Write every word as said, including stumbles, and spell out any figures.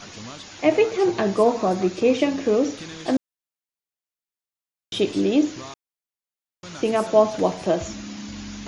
Every time I go for a vacation cruise, I ship leaves Singapore's waters.